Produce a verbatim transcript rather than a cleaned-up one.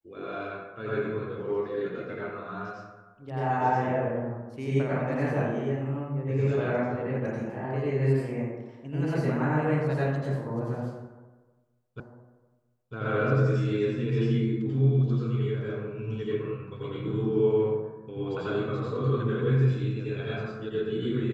jugar algún tipo de deporte, practicar uno más. Ya, ya veo. Sí, para mantenerse al día, ¿no? Yo digo que para poder practicar, hay veces que en una semana pueden pasar muchas cosas. La verdad es que sí, así que si tú gustas unirte a un día con, con mi grupo o salir con nosotros, simplemente si tienes ganas, yo te digo y